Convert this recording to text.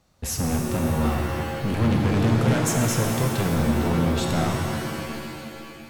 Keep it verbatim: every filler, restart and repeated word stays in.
レッスンをやったのは、日本にゴールデンクライセンソルトというのを導入した